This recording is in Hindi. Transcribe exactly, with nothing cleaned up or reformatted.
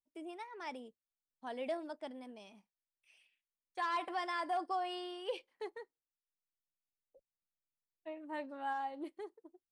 थी ना हमारी हॉलीडे होमवर्क करने में। चार्ट बना दो कोई। हे भगवान।